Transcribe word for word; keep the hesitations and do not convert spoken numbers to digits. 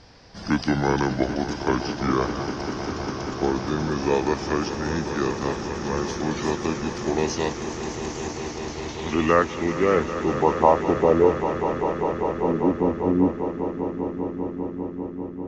कि तो मैंने बहुत खर्च किया है, पर्दे में ज़्यादा खर्च नहीं किया था। मैं सोच रहा था कि थोड़ा सा रिलैक्स हो जाए, तो बरसात से पहले